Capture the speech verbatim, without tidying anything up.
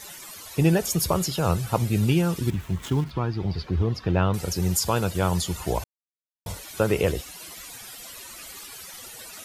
In den letzten zwanzig Jahren haben wir mehr über die Funktionsweise unseres Gehirns gelernt als in den zweihundert Jahren zuvor. Seien wir ehrlich.